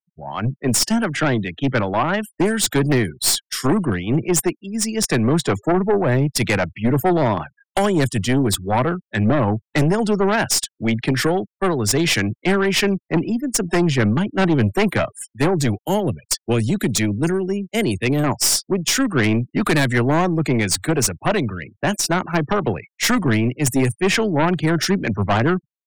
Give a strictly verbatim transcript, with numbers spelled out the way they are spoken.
Ron, instead of trying to keep it alive, there's good news. TruGreen is the easiest and most affordable way to get a beautiful lawn. All you have to do is water and mow, and they'll do the rest. Weed control, fertilization, aeration, and even some things you might not even think of. They'll do all of it, while you could do literally anything else. With TruGreen, you can have your lawn looking as good as a putting green. That's not hyperbole. TruGreen is the official lawn care treatment provider